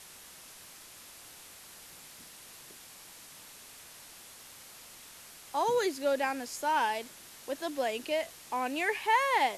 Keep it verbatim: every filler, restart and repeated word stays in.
Always go down the slide with a blanket on your head.